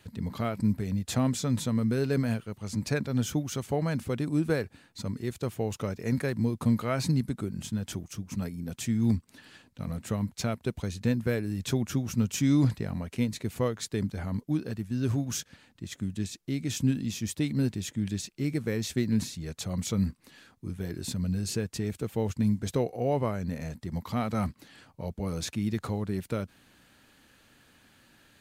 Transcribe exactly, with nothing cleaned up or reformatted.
Demokraten Benny Thompson, som er medlem af Repræsentanternes Hus og formand for det udvalg, som efterforsker et angreb mod kongressen i begyndelsen af to tusind og enogtyve. Donald Trump tabte præsidentvalget i to tusind og tyve. Det amerikanske folk stemte ham ud af Det Hvide Hus. Det skyldtes ikke snyd i systemet, det skyldtes ikke valgsvindel, siger Thompson. Udvalget, som er nedsat til efterforskningen, består overvejende af demokrater. Oprøret skete kort efter,